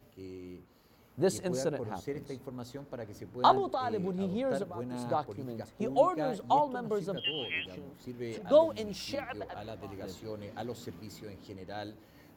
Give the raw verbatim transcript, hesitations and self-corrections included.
This incident happens. Abu Talib, when he hears about this document, he orders all members of to go in Shi'b